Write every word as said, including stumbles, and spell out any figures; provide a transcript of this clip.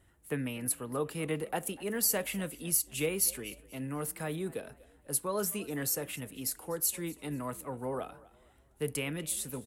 The mains were located at the intersection of East J Street and North Cayuga, as well as the intersection of East Court Street and North Aurora. The damage to the